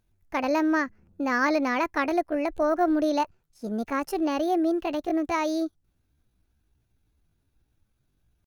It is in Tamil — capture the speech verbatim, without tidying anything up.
கடலம்மா, நாலு நாளா கடலுக்குள்ள போக முடியல. இன்னைக்காச்சும் நிறைய மீன் கிடைக்கணும் தாயி.